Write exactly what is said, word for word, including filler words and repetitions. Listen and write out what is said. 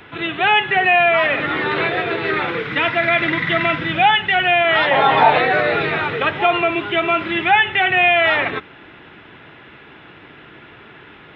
చేతగాని ముఖ్యమంత్రి వెంటనే దత్తమ్మ ముఖ్యమంత్రి వెంటనే